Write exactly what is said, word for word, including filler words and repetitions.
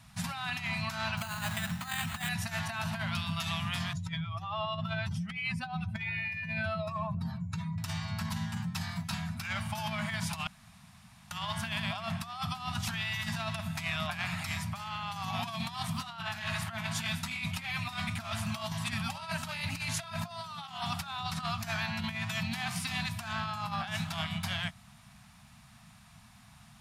running roundabout, his plants and sets out her little rivers to all the trees of the field. Therefore his heart exalted above all the trees of the field, and his bough will multiply, and his branches became long because the multitude waters when he shall fall. The fowls of heaven made their nests in his bough, and under